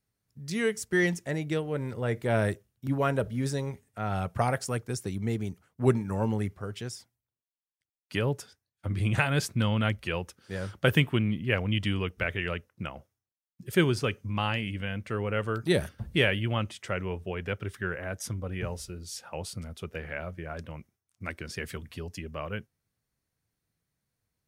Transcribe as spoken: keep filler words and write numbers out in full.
Do you experience any guilt when like uh, you wind up using uh, products like this that you maybe wouldn't normally purchase? Guilt? I'm being honest. No, not guilt. Yeah. But I think when, yeah, when you do look back at it, you're like, no. If it was like my event or whatever, yeah, yeah, you want to try to avoid that. But if you're at somebody else's house and that's what they have, yeah, I don't, I'm not going to say I feel guilty about it.